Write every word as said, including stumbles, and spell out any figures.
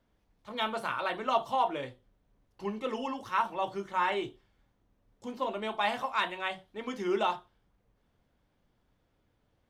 ทำงานภาษาอะไรไม่รอบคอบเลยคุณก็รู้ว่าลูกค้าของเราคือใครคุณส่งอีเมลไปให้เขาอ่านยังไงในมือถือเหรอ